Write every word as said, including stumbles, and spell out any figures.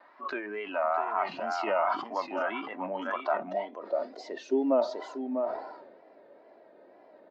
de la agencia Wacuraí es muy importante, muy importante. Se suma, se suma